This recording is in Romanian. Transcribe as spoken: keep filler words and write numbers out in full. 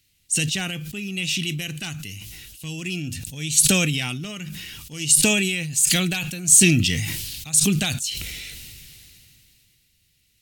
să ceară pâine și libertate, făurind o istorie a lor, o istorie scăldată în sânge. Ascultați!